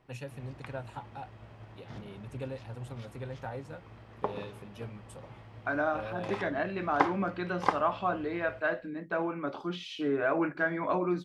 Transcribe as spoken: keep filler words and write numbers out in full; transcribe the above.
انا شايف ان انت كده هتحقق يعني النتيجه اللي هتوصل للنتيجه اللي انت عايزها في, في الجيم بصراحه. انا حد كان آه قال لي معلومه كده الصراحه، اللي هي بتاعت ان انت اول ما تخش اول كام يوم اول